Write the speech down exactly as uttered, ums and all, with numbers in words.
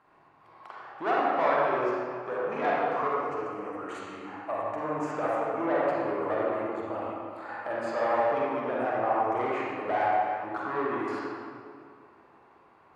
The other part is that we have the privilege of the university of doing stuff that we like to do with other people's money. And so I think we then have an obligation to go back and clearly